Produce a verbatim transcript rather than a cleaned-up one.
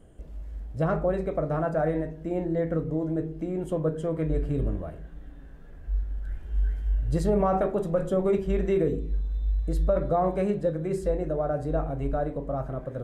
जहां कॉलेज के प्रधानाचार्य ने तीन लीटर दूध में तीन सौ बच्चों के लिए खीर बनवाई, जिसमें मात्र कुछ बच्चों को ही खीर दी गई। इस पर गांव के ही जगदीश सैनी द्वारा जिला अधिकारी को प्रार्थना पत्र